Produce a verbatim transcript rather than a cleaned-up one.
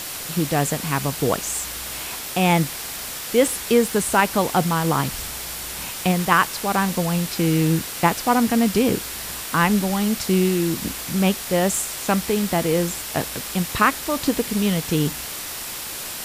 who doesn't have a voice. And this is the cycle of my life. And that's what I'm going to, that's what I'm going to do. I'm going to make this something that is uh, impactful to the community